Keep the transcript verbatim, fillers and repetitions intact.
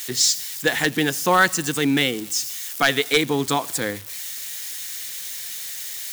that had been authoritatively made by the able doctor.